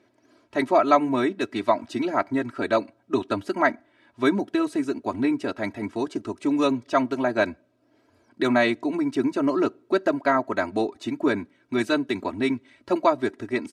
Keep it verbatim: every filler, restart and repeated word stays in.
Thành phố Hạ Long mới được kỳ vọng chính là hạt nhân khởi động đủ tầm sức mạnh với mục tiêu xây dựng Quảng Ninh trở thành thành phố trực thuộc Trung ương trong tương lai gần. Điều này cũng minh chứng cho nỗ lực, quyết tâm cao của Đảng bộ, chính quyền, người dân tỉnh Quảng Ninh thông qua việc thực hiện